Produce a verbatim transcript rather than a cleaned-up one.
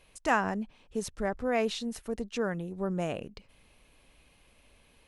Done, his preparations for the journey were made.